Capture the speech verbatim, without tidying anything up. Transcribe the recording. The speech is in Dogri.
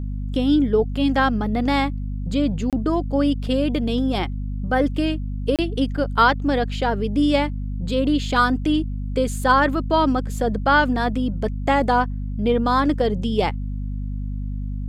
केईं लोकें दा मन्नना ऐ जे जूडो कोई खेढ नेईं ऐ बल्के एह् इक आत्मरक्षा विधि ऐ जेह्ड़ी शांति ते सार्वभौमक सद्भावना दी बत्तै दा निर्माण करदी ऐ।